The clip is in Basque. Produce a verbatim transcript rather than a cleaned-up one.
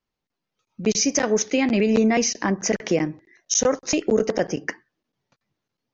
Bizitza guztian ibili naiz antzerkian, zortzi urtetatik.